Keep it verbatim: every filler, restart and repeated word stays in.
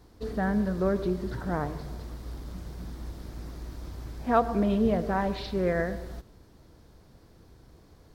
His Son, the Lord Jesus Christ. Help me as I share